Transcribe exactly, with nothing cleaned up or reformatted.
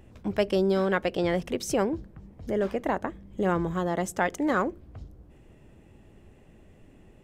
un pequeño, una pequeña descripción de lo que trata. Le vamos a dar a Start Now.